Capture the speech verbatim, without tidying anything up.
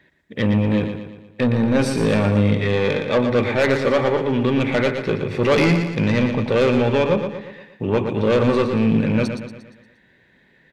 إن إن الناس يعني آه، أفضل حاجة صراحة برضو من ضمن الحاجات في رأيي إن هي ممكن تغير الموضوع ده وتوج- وتغير نظرة الناس